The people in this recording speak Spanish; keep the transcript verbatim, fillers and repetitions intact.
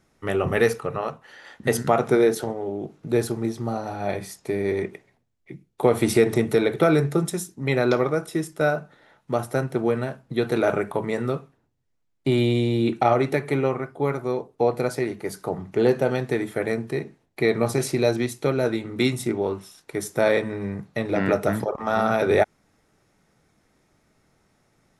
me lo merezco, ¿no? Es Ujú. parte de su, de su misma, este, coeficiente intelectual. Entonces, mira, la verdad sí está bastante buena, yo te la recomiendo. Y ahorita que lo recuerdo, otra serie que es completamente diferente, que no sé si la has visto, la de Invincibles, que está en, en la Ujú. plataforma de...